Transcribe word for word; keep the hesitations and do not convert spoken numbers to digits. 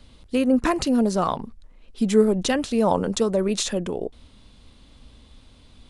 Leaning panting on his arm, he drew her gently on until they reached her door.